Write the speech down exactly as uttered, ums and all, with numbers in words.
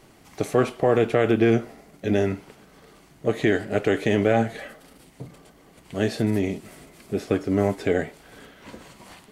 the first part I tried to do, and then look here, after I came back, nice and neat, just like the military.